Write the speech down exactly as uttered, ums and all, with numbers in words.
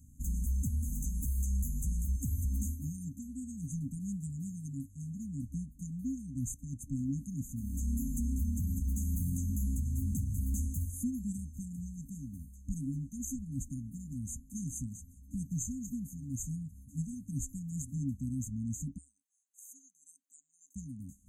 Peticiones de información y otros temas de interés municipal.